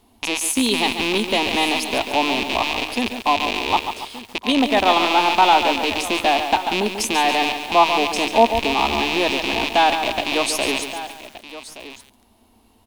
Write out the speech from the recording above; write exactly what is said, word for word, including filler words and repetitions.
siihen, miten menestyä omien vahvuuksien avulla. Viime kerralla me vähän väläyteltiin sitä, että miksi näiden vahvuuksien optimaalinen hyödyntäminen on tärkeää, jossa just